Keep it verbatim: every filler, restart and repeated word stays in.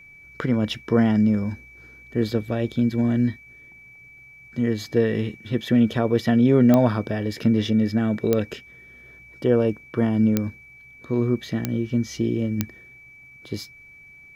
pretty much brand new. There's the Vikings one. There's the Ypsilanti Cowboys down. You know how bad his condition is now, but look, they're like brand new. Hula Hoop Santa, you can see, and just